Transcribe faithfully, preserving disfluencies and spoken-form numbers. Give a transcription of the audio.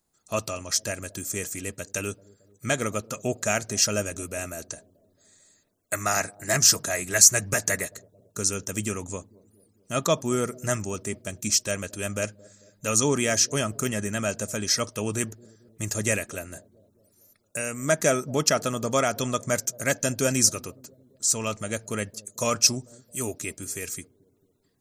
Hatalmas termetű férfi lépett elő, megragadta Okárt és a levegőbe emelte. Már nem sokáig lesznek betegek, közölte vigyorogva. A kapuőr nem volt éppen kis termetű ember, de az óriás olyan könnyedén emelte fel és rakta odébb, mintha gyerek lenne. Meg kell bocsátanod a barátomnak, mert rettentően izgatott, szólalt meg ekkor egy karcsú, jóképű férfi.